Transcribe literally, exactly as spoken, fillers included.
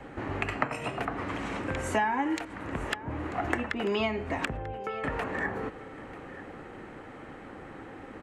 sal y pimienta.